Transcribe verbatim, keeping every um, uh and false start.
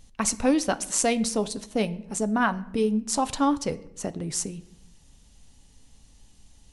I suppose that's the same sort of thing as a man being soft-hearted, said Lucy.